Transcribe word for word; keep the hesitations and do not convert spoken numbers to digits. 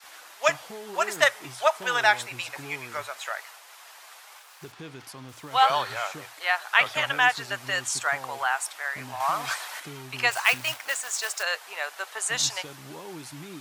What what does that mean? What will it actually mean if the union goes on strike? The pivots on the thread. Well, yeah, yeah, I can't imagine that this strike will last very long, because I think this is just a, you know, the positioning.